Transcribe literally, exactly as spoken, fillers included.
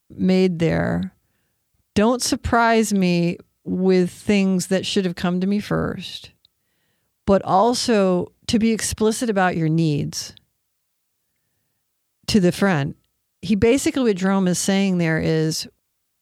made there don't surprise me with things that should have come to me first, but also to be explicit about your needs to the friend. He basically, what Jerome is saying there is,